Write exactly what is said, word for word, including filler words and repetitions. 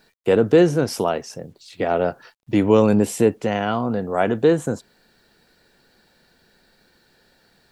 get a business license. You got to be willing to sit down and write a business